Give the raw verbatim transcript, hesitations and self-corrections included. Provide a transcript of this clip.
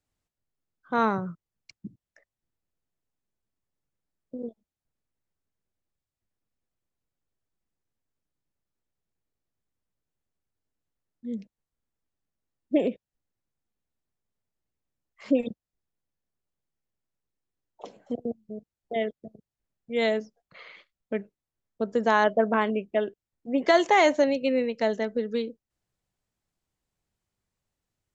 हाँ। हम्म। Yes. But वो तो ज्यादातर बाहर निकल निकलता है, ऐसा नहीं कि नहीं निकलता है, फिर भी।